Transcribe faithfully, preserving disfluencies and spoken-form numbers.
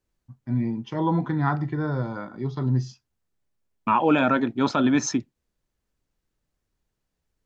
يعني ان شاء الله ممكن يعدي كده، يوصل لميسي. معقولة يا راجل يوصل لميسي؟